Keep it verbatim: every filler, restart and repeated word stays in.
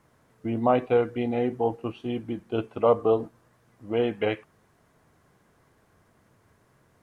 We might have been able to see the trouble way back.